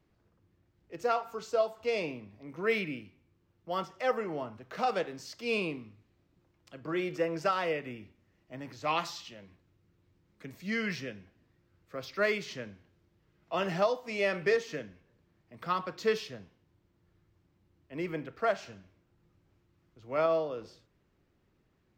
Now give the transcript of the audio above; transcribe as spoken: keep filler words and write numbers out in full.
It's out for self-gain and greedy, wants everyone to covet and scheme. It breeds anxiety and exhaustion, confusion, frustration, unhealthy ambition and competition, and even depression, as well as